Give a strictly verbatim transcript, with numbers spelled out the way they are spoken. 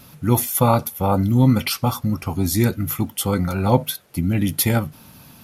Luftfahrt war nur mit schwach motorisierten Flugzeugen erlaubt, die Militär